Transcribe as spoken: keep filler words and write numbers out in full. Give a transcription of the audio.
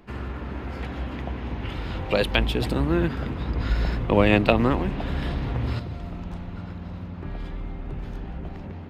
Place benches down there. Away and down that way.